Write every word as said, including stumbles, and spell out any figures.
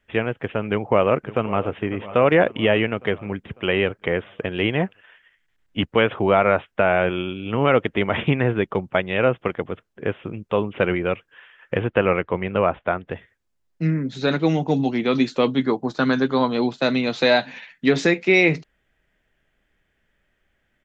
misiones que son de un jugador, que son más así de historia, y hay uno que es multiplayer, que es en línea, y puedes jugar hasta el número que te imagines de compañeros, porque pues es un- todo un servidor. Ese te lo recomiendo bastante. Mm, suena como, como un poquito distópico, justamente como me gusta a mí. O sea, yo sé que